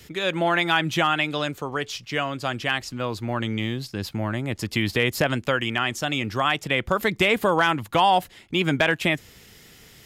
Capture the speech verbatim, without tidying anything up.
Good morning. I'm John Engel in for Rich Jones on Jacksonville's Morning News this morning. It's a Tuesday. It's seven thirty-nine, sunny and dry today. Perfect day for a round of golf. An even better chance